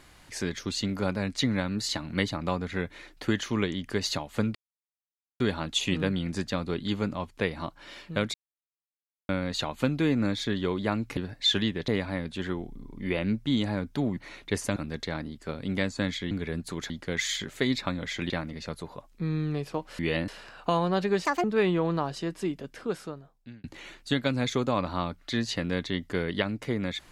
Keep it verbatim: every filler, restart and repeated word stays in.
次出新歌，但是竟然想没想到的是推出了一个小分队哈，取的名字叫做 Even of Day 哈，然后呃小分队呢是由 Young K 实力的这还有就是袁碧还有杜这三个的这样一个应该算是一个人组成一个是非常有实力这样的一个小组合。嗯，没错。袁哦，那这个小分队有哪些自己的特色呢？嗯，就像刚才说到的哈，之前的这个 Young K 呢是